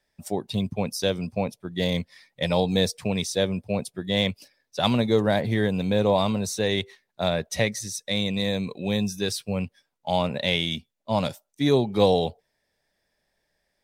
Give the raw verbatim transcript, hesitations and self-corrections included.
fourteen point seven points per game, and Ole Miss twenty-seven points per game. So I'm going to go right here in the middle. I'm going to say uh, Texas A and M wins this one on a on a field goal.